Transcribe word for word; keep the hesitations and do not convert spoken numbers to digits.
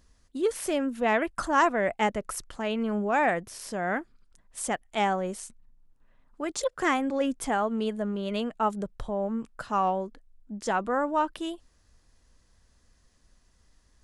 You seem very clever at explaining words, sir, said Alice. Would you kindly tell me the meaning of the poem called Jabberwocky?